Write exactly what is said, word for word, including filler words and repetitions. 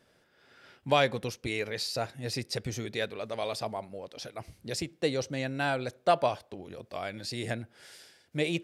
vaikutuspiirissä, ja sitten se pysyy tietyllä tavalla samanmuotoisena. Ja sitten jos meidän näölle tapahtuu jotain, siihen me